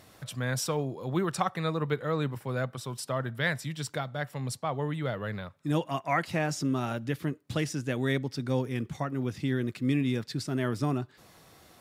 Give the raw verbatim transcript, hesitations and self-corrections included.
Man, so we were talking a little bit earlier before the episode started. Vance, you just got back from a spot. Where were you at right now? You know, uh, A R C has some uh, different places that we're able to go and partner with here in the community of Tucson, Arizona.